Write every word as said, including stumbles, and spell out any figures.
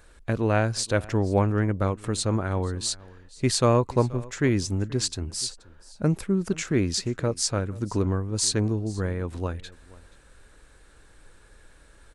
At last, after wandering about for some hours, he saw a clump of trees in the distance, and through the trees he caught sight of the glimmer of a single ray of light.